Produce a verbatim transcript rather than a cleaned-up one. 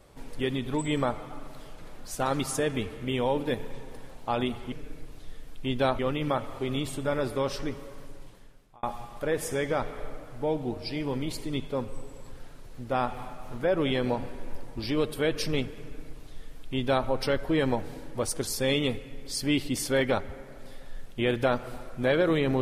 jedni drugima, sami sebi, mi ovdje, ali i da i onima koji nisu danas došli, a pre svega Bogu živom, istinitom, da verujemo u život večni i da očekujemo vaskrsenje svih i svega. Jer da ne verujemo